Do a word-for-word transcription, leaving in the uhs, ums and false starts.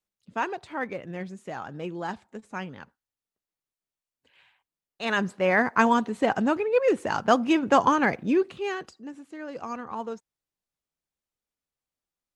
if I'm at Target and there's a sale and they left the sign up and I'm there, I want the sale, and they're going to give me the sale. They'll give, they'll honor it. You can't necessarily honor all those